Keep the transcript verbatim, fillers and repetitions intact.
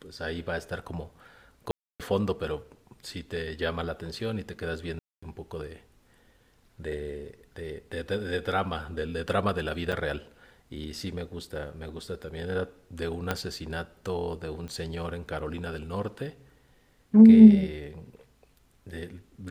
pues ahí va a estar como, como de fondo, pero si te llama la atención y te quedas viendo un poco de, de, de, de, de- de drama, del de drama de la vida real. Y sí me gusta, me gusta también. Era de un asesinato de un señor en Carolina del Norte Mm, que de-